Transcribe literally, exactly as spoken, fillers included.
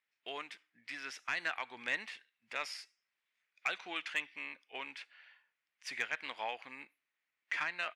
Und dieses eine Argument, dass Alkohol trinken und Zigaretten rauchen keine